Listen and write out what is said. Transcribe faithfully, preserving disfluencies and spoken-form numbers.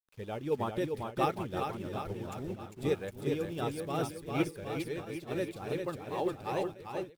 ખેલાડીઓ માટે ધિક્કારની લાગણી અનુભવું છું જે રેફરીઓની આસપાસ ભીડ કરે છે અને જ્યારે પણ ફાઉલ થાય